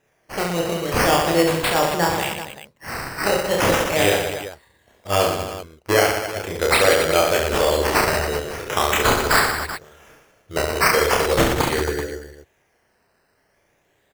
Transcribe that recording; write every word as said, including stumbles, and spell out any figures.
come within itself and in itself nothing. But this is area. Yeah, yeah. Um, yeah, I think that's right. Nothing is always the consciousness, mental space, or whatever.